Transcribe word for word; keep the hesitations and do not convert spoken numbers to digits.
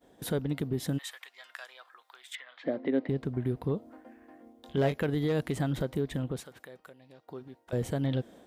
Soybean के बेचने से सटीक जानकारी आप लोग को इस चैनल से आती रहती है, तो वीडियो को लाइक कर दीजिएगा। किसान साथियों, चैनल को सब्सक्राइब करने का कोई भी पैसा नहीं लगता।